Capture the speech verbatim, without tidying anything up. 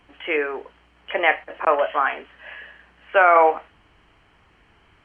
to connect the poet lines. So